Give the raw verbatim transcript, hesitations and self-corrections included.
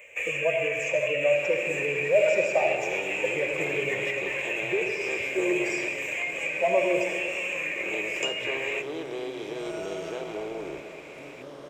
In what they've said, they're not taking away the exercise that they're privileged. This is one of those